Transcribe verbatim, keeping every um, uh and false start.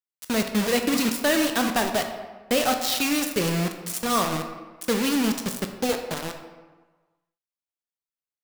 smoking, they're committing so many other bad, but they are choosing Islam, so we need to support them.